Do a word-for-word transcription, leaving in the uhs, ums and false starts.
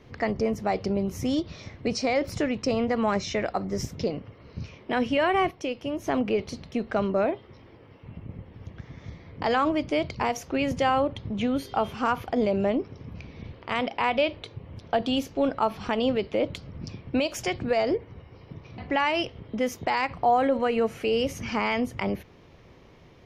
contains vitamin C, which helps to retain the moisture of the skin. Now here I have taken some grated cucumber. Along with it, I have squeezed out juice of half a lemon and added a teaspoon of honey with it. Mixed it well. Apply this pack all over your face, hands and